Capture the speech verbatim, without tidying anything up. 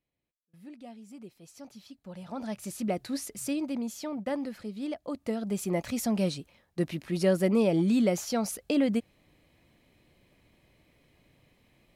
Vulgariser des faits scientifiques pour les rendre accessibles à tous, c'est une des missions d'Anne de Fréville, auteure, dessinatrice engagée. Depuis plusieurs années, elle lie la science et le dessin.